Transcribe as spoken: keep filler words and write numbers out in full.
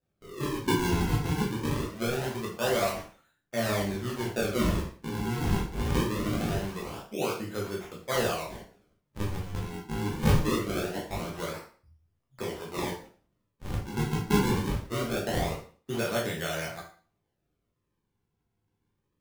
Then into the playoffs, and the defense says, sport because it's the playoffs. Go for gold. Who's that? Who's that second guy at?